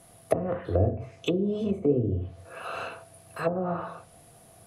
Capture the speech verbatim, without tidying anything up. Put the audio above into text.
That looks easy. Oh,